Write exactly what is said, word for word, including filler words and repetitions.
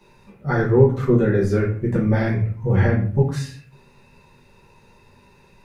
I rode through the desert with a man who had books.